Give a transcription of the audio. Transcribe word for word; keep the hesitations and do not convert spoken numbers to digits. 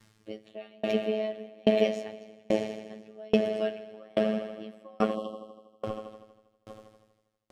Bydd rhaid i fi ar y neges at yn dweud fod